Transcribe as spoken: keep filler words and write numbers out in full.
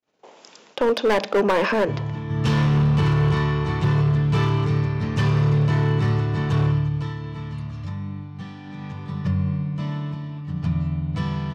Don't let go my hand.